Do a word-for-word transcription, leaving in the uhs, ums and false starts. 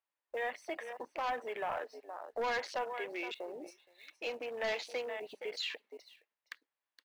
There are six upazilas, or subdivisions, in the Narsingdi district.